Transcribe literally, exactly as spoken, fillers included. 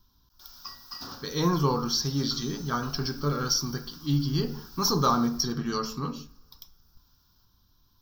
ve en zorlu seyirci, yani çocuklar arasındaki ilgiyi nasıl devam ettirebiliyorsunuz?